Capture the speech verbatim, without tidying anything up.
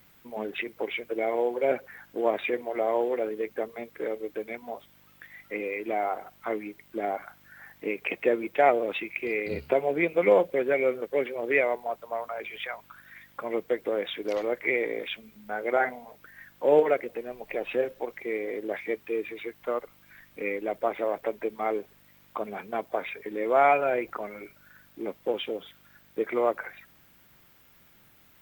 el cien por ciento de la obra o hacemos la obra directamente donde tenemos eh, la, la eh, que esté habitado. Así que estamos viéndolo, pero ya en los próximos días vamos a tomar una decisión con respecto a eso. Y la verdad que es una gran obra que tenemos que hacer porque la gente de ese sector eh, la pasa bastante mal con las napas elevadas y con los pozos de cloacas.